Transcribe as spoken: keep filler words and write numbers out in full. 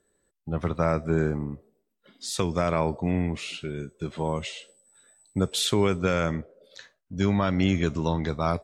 na verdade, saudar alguns de vós na pessoa da, de uma amiga de longa data,